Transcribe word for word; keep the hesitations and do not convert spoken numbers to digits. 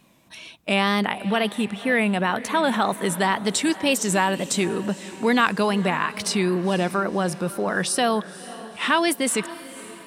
And I, what I keep hearing about telehealth is that the toothpaste is out of the tube. We're not going back to whatever it was before. So how is this